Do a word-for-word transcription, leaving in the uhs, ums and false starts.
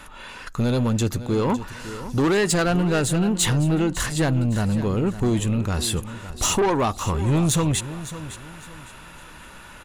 그 노래 먼저 듣고요. 노래 잘하는 가수는 장르를 타지 않는다는 걸 보여주는 가수 파워락커 윤성신.